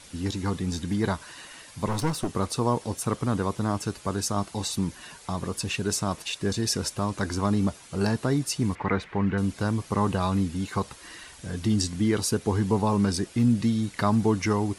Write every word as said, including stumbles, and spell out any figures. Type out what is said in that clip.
Jiřího Dinsdbíra. V rozhlasu pracoval od srpna devatenáct set padesát osm a v roce šedesát čtyři se stal takzvaným létajícím korespondentem pro Dálný východ. Dinsdbír se pohyboval mezi Indií, Kambodžou,